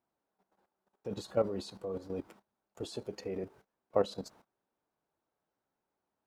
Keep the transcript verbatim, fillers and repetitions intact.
the discovery supposedly precipitated Parsons.